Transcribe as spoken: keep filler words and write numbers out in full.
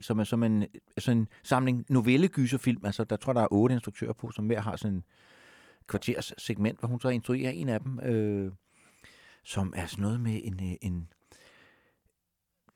som er som en, sådan en samling novellegysserfilm. Altså, der tror der er otte instruktører på, som hver har sådan en kvarters segment, hvor hun så instruerer en af dem, øh, som er sådan noget med en, en